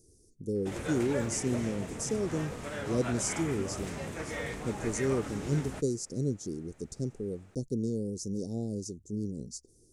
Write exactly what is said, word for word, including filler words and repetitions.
Very few and seemingly but seldom led mysterious lives, had preserved an undefaced energy with the temper of buccaneers and the eyes of dreamers,